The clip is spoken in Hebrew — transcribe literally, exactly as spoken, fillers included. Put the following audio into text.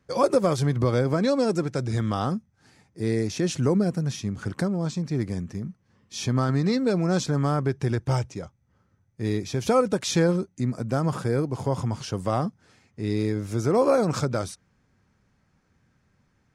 עוד דבר שמתברר, ואני אומר את זה בתדהמה, שיש לא מעט אנשים, חלקם ממש אינטליגנטים, שמאמינים באמונה שלמה בטלפתיה. שאפשר לתקשר עם אדם אחר בכוח המחשבה, וזה לא רעיון חדש.